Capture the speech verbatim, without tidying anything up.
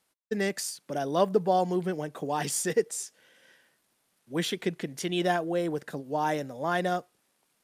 the Knicks, but I love the ball movement when Kawhi sits. Wish it could continue that way with Kawhi in the lineup.